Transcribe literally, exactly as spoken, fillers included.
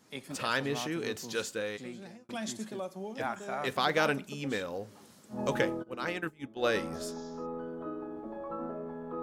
time issue. It's just a... Klein stukje laten horen. Ja, if I got an email... Okay, when I interviewed Blaze...